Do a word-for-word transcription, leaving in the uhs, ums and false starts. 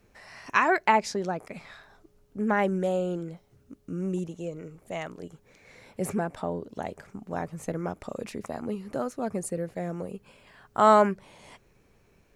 I actually like my main median family is my po like what I consider my poetry family. Those who I consider family. Um,